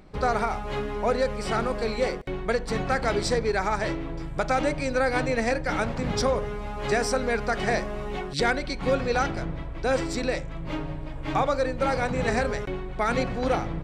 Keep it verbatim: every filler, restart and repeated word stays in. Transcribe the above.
रहा और यह किसानों के लिए बड़े चिंता का विषय भी रहा है। बता दें कि इंदिरा गांधी नहर का अंतिम छोर जैसलमेर तक है, यानी कि कुल मिलाकर दस जिले। अब अगर इंदिरा गांधी नहर में पानी पूरा